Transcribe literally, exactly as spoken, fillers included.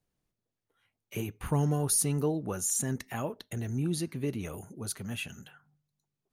A promo single was sent out and a music video was commissioned.